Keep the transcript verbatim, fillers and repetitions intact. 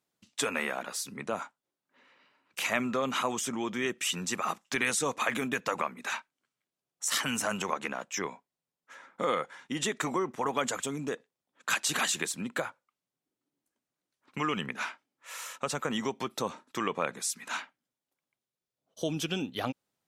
전에야 알았습니다. 캠던 하우스로드의 빈집 앞뜰에서 발견됐다고 합니다. 산산조각이 났죠. 어, 이제 그걸 보러 갈 작정인데 같이 가시겠습니까? 물론입니다. 아, 잠깐 이곳부터 둘러봐야겠습니다. 홈즈는 양